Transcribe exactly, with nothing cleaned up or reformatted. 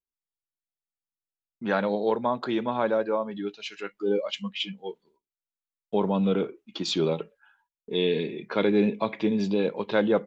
Yani o orman kıyımı hala devam ediyor. Taş ocakları açmak için o ormanları kesiyorlar. Ee, Karadeniz, Akdeniz'de otel